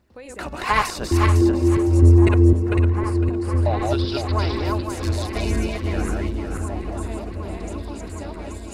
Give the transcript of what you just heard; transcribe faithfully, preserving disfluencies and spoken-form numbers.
Capacity on the strength.